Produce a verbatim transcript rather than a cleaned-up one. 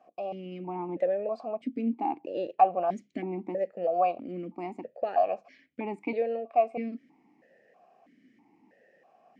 Eh, bueno, a mí también me gusta mucho pintar y alguna vez también pensé como, bueno, uno puede hacer cuadros, pero es que yo nunca he sido